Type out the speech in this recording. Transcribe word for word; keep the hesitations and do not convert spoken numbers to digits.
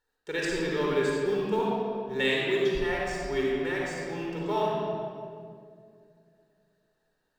w w w punto language hacks with max punto com